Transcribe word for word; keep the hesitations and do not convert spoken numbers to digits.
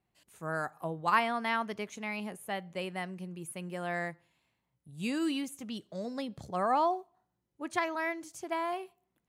For a while now, the dictionary has said they, them can be singular. You used to be only plural, which I learned today.